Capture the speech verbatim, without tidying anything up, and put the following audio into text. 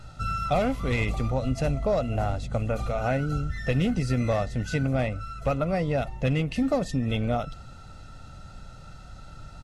Arfe jumpo insan ko na sikamdar ka ay tani December sumsin ngay balangay ya tanim king kaw sininga